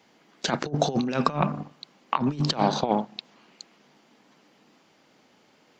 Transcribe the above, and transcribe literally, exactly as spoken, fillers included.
จับผู้คุมแล้วก็เอามีดจ่อคอ